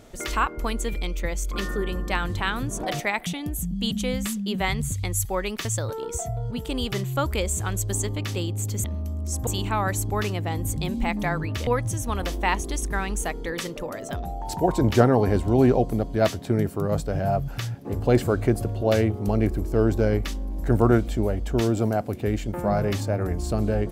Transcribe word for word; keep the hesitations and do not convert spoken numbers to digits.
top points of interest including downtowns, attractions, beaches, events, and sporting facilities. We can even focus on specific dates to see how our sporting events impact our region. Sports is one of the fastest growing sectors in tourism. Sports in general has really opened up the opportunity for us to have a place for our kids to play Monday through Thursday, converted it to a tourism application Friday, Saturday, and Sunday.